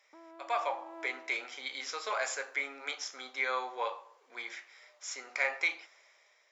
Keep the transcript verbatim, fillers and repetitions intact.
Apart from painting, he is also accepting mixed media work with synthetic